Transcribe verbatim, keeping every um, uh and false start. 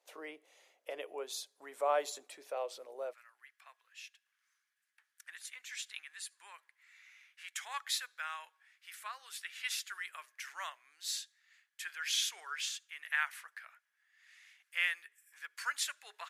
three, and it was revised in two thousand eleven or republished. And it's interesting, in this book, he talks about, he follows the history of drums to their source in Africa. And the principle